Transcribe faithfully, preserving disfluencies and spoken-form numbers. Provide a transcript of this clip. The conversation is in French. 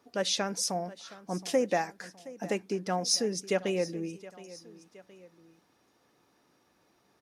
la chanson en playback avec des danseuses derrière lui.